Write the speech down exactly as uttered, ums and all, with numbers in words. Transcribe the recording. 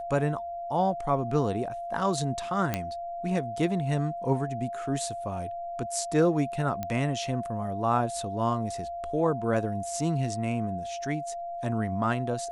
but in all probability a thousand times we have given him over to be crucified. But still we cannot banish him from our lives so long as his poor brethren sing his name in the streets and remind us